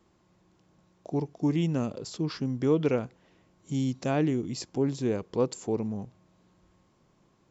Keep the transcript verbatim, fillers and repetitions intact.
куркурина сушим бедра и италию используя платформу